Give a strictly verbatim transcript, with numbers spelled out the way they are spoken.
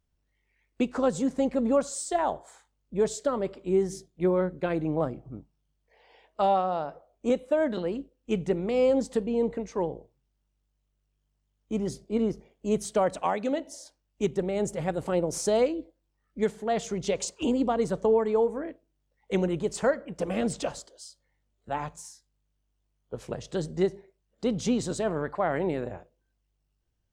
Because you think of yourself. Your stomach is your guiding light. Uh, it, thirdly, it demands to be in control. It is, it is, it starts arguments. It demands to have the final say. Your flesh rejects anybody's authority over it. And when it gets hurt, it demands justice. That's the flesh. Does, did, did Jesus ever require any of that?